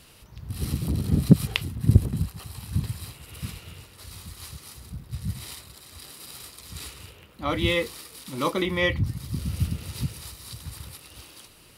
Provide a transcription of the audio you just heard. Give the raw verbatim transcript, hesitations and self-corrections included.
और ये locally made